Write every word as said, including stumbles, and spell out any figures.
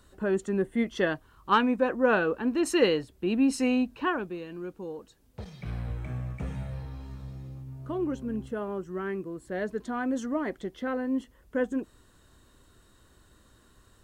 Post in the future. I'm Yvette Rowe, and this is B B C Caribbean Report. Congressman Charles Rangel says the time is ripe to challenge President